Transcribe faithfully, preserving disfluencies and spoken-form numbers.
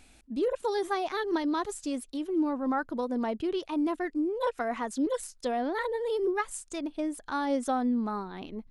Beautiful as I am, my modesty is even more remarkable than my beauty, and never, never has Mister Lanolin rested his eyes on mine.